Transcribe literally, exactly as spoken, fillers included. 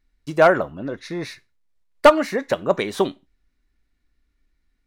几点冷门的知识。当时整个北宋